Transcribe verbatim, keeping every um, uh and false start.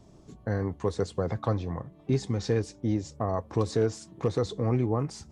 and processed by the consumer. Each message is uh, processed processed only once